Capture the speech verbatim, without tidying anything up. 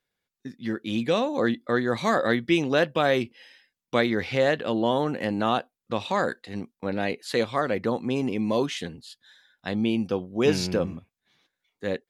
your ego or or your heart? Are you being led by by your head alone and not the heart? And when I say heart, I don't mean emotions. I mean the wisdom mm. that